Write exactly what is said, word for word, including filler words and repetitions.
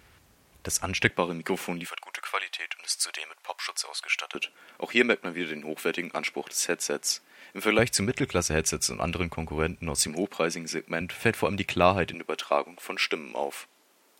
Das ansteckbare Mikrofon liefert gute Qualität und ist zudem mit Popschutz ausgestattet. Auch hier merkt man wieder den hochwertigen Anspruch des Headsets. Im Vergleich zu Mittelklasse-Headsets und anderen Konkurrenten aus dem hochpreisigen Segment fällt vor allem die Klarheit in der Übertragung von Stimmen auf.